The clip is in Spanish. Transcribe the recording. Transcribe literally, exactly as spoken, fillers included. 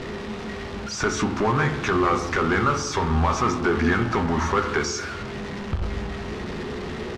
Se supone que las galenas son masas de viento muy fuertes.